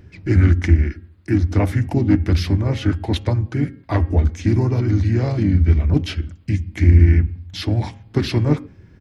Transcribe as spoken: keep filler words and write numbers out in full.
en el que el tráfico de personas es constante a cualquier hora del día y de la noche, y que son personas